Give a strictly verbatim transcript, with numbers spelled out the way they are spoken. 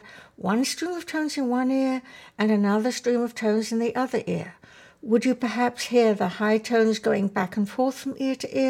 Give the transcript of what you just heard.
one stream of tones in one ear and another stream of tones in the other ear. Would you perhaps hear the high tones going back and forth from ear to ear,